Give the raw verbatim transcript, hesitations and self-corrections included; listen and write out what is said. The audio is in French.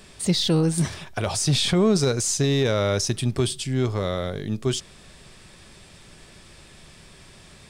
ces choses? Alors ces choses, c'est, euh, c'est une posture, euh, une posture